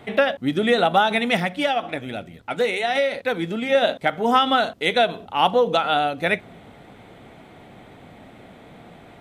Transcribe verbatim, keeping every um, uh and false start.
විදුලිය ලබා ගැනීමේ හැකියාවක් නැති වෙලා තියෙනවා. අද ඒ අයට විදුලිය කැපුවාම ඒක ආපහු කෙනෙක්